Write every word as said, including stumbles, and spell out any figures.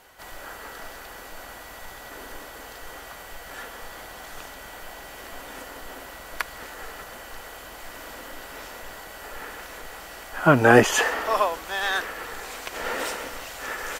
How nice. Oh man.